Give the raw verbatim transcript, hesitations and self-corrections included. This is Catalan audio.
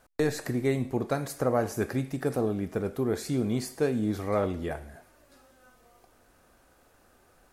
Escrigué importants treballs de crítica de la literatura sionista i israeliana.